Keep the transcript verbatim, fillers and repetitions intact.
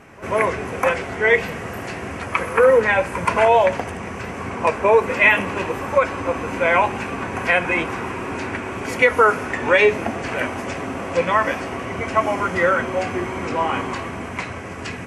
Both as a demonstration. The crew has control of both ends of the foot of the sail, and the skipper raises the sail. So Norman, you can come over here and hold these two lines.